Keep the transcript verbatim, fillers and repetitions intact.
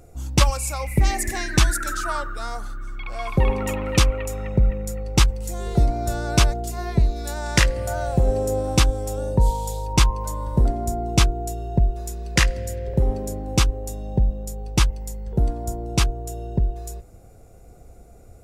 Going so fast, can't lose control now. Yeah.